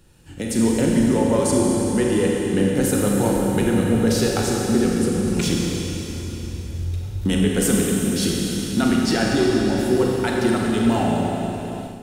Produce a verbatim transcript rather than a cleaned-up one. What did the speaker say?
And you know, M P of also media, men person of God, made them a home share as a million piece of bullshit. Men be person with bullshit. Now, me, I deal with my forward, I deal with the mom.